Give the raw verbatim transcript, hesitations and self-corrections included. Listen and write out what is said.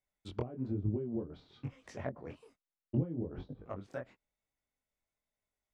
Biden's is way worse. Exactly. Way worse. I was th-